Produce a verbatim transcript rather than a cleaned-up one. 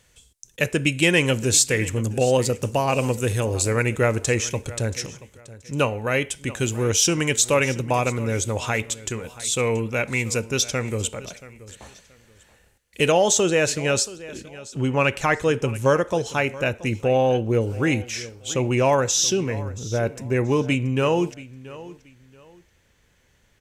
At the beginning of this stage, when the ball is at the bottom of the hill, is there any gravitational potential? No, right? Because we're assuming it's starting at the bottom and there's no height to it. So that means that this term goes bye-bye. It also is asking us, we want to calculate the vertical height that the ball will reach. So we are assuming that there will be no